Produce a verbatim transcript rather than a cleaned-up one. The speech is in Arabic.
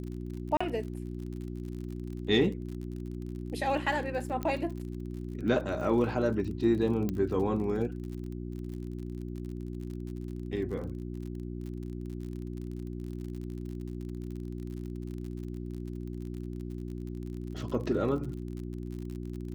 بايلوت. ايه مش اول حلقه بيبقى اسمها بايلوت؟ لا، اول حلقه بتبتدي دايما ب the one where ايه بقى فقدت الامل.